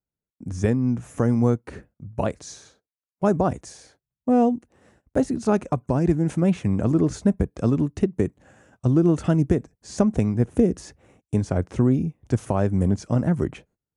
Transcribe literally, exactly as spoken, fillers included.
Zend Framework Bytes. Why bytes? Well, basically it's like a byte of information, a little snippet, a little tidbit, a little tiny bit, something that fits inside three to five minutes on average.